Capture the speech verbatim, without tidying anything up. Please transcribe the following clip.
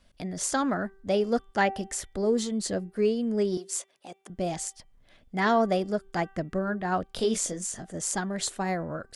In the summer, they looked like explosions of green leaves at the best. Now they looked like the burned-out cases of the summer's fireworks.